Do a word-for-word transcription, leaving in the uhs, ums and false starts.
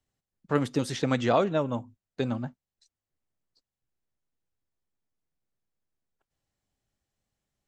Provavelmente tem um sistema de áudio, né? Ou não? Tem não, né?